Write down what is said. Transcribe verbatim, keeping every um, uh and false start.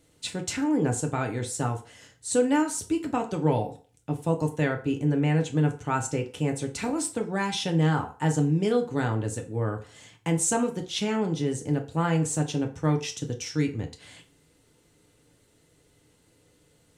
for telling us about yourself. So now speak about the role of focal therapy in the management of prostate cancer. Tell us the rationale as a middle ground, as it were, and some of the challenges in applying such an approach to the treatment.